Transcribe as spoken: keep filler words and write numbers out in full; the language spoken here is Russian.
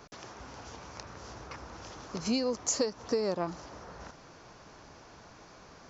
will the terra